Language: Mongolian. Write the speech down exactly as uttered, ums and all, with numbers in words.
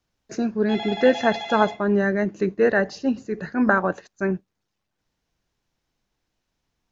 ажлын хүрээнд мэдээлэл харилцаа холбооны агентлаг дээр ажлын хэсэг дахин байгуулагдсан.